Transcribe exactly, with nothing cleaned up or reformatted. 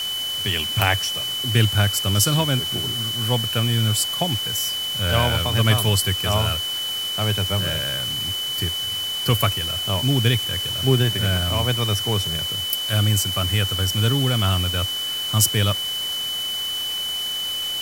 Bill Paxton. Bill Paxton. Men sen har vi en Robert Downey juniors kompis. Ja, vad fan de är han? Två stycken ja. Så här. Jag vet inte vem det är. Eh, typ tuffa killar. Ja. Moderiktiga killar. Moderiktiga killar. Eh, jag vet inte vad den skådespelaren heter. Jag minns inte vad han heter faktiskt. Men det roliga med han är det att han spelar